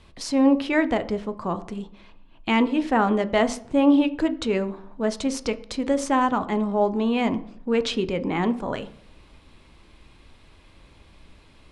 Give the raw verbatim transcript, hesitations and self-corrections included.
soon cured that difficulty, and he found the best thing he could do was to stick to the saddle and hold me in, which he did manfully.